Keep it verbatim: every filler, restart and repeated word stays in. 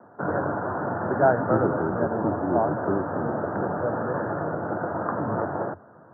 The guy in front of us.